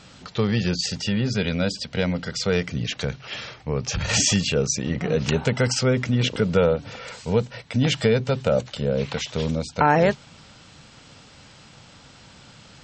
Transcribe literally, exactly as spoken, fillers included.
Кто видит в сетевизоре, Настя прямо как своя книжка. Вот сейчас. И одета как своя книжка, да. Вот книжка — это тапки. А это что у нас такое? А это